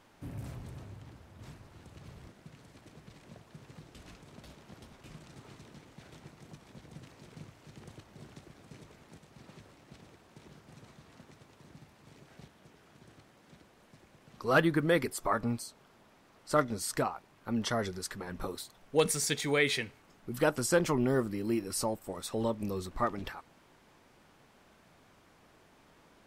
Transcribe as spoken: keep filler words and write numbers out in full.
Glad you could make it, Spartans. Sergeant Scott, I'm in charge of this command post. What's the situation? We've got the central nerve of the elite assault force holed up in those apartment towers.